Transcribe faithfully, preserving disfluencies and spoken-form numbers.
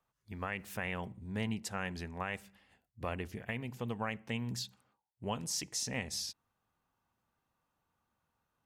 You might fail many times in life, but if you're aiming for the right things, one success